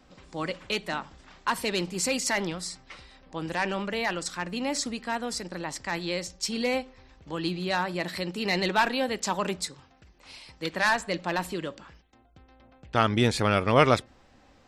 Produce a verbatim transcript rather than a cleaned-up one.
por ETA hace veintiséis años pondrá nombre a los jardines ubicados entre las calles Chile, Bolivia y Argentina, en el barrio de Txagorritxu, detrás del Palacio Europa. También se van a renovar las